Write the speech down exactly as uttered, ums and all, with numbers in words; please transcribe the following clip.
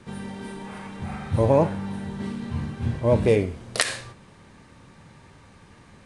Oo. Okay.